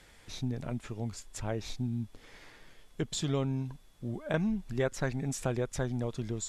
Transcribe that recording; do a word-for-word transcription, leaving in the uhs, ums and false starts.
in Anführungszeichen Y U M, Leerzeichen Insta, Leerzeichen Nautilus